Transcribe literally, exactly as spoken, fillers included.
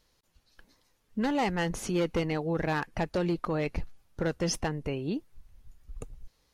Nola eman zieten egurra katolikoek protestanteei?